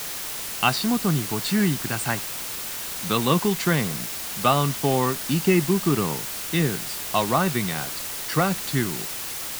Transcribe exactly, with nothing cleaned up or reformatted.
足元にご注意ください。The local train bound for Ikebukuro is arriving at track two.